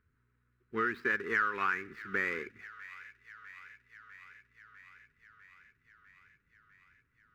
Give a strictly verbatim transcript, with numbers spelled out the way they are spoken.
Where's that airline's bag?